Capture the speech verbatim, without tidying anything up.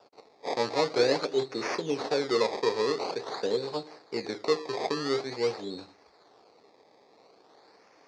Son grand-père était sénéchal de l'Orpereux, de Sèvres et de quelques seigneuries voisines.